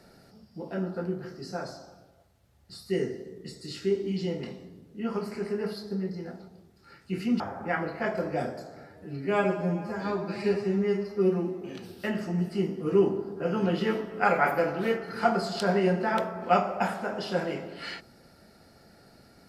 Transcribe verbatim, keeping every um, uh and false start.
وأنا طبيب اختصاص أستاذ استشفائي جامعي ياخذ ثلاثة آلاف وستمائة دينار. كيف يمشي يعمل كاتر جارد الجارد نتاعو ب ثلاثمائة يورو ألف ومئتين يورو. هذوما جاو أربع جاردوات خلص الشهرية نتاعو وأخطأ الشهرية.